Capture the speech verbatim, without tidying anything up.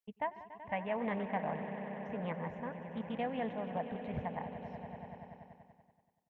Traieu una mica d'oli, si n'hi ha massa, i tireu-hi els ous batuts i salats.